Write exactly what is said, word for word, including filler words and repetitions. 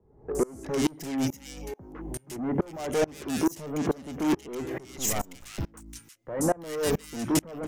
thirty-three. Benito Martins in two thousand twenty-two, age fifty-one. Dina Meyer in two thousand